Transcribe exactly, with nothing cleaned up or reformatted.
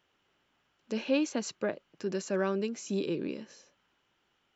the haze has spread to the surrounding sea areas